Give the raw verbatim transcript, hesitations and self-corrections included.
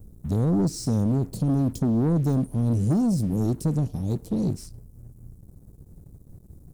there was Samuel coming toward them on his way to the high place.